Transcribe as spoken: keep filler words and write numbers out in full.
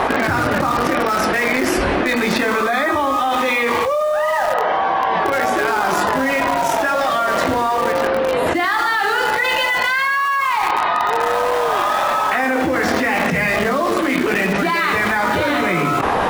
Hij gaat de fout in Las Vegas. In de Chevrolet Home Aldi. First uh, Sprint Stella Artois. Stella, who's drinking tonight? And of course Jack Daniels. We couldn't forget him now quickly.